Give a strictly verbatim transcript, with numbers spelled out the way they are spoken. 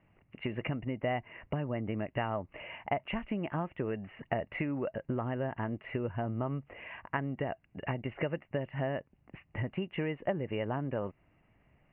She was accompanied there by Wendy McDowell. Uh, chatting afterwards uh, to Lila and to her mum, and uh, I discovered that her, her teacher is Olivia Landell.